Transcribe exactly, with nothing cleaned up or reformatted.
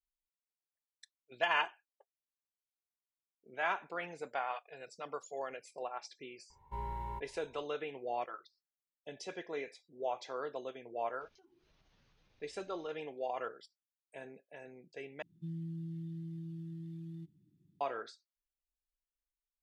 that, that brings about, and it's number four, and it's the last piece. They said the living waters. And typically it's water, the living water. They said the living waters. And, and they meant waters.